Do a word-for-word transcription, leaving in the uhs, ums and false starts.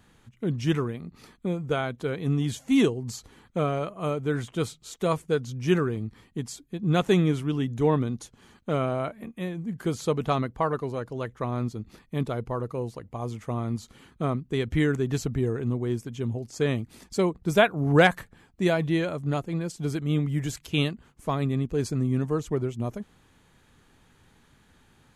jittering, uh, that uh, in these fields uh, uh, there's just stuff that's jittering. It's it, nothing is really dormant uh, and, and because subatomic particles like electrons and antiparticles like positrons, um, they appear, they disappear in the ways that Jim Holt's saying. So does that wreck the idea of nothingness? Does it mean you just can't find any place in the universe where there's nothing?